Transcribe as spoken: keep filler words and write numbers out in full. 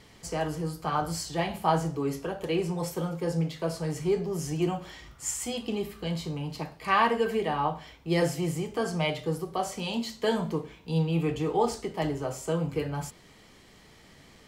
os resultados já em fase dois para três, mostrando que as medicações reduziram significantemente a carga viral e as visitas médicas do paciente, tanto em nível de hospitalização, internação,